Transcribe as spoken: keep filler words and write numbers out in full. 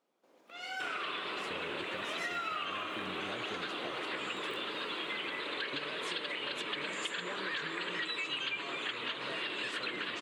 So I guess it's an Legends platform. Yeah, that's a, that's a, that's one that's really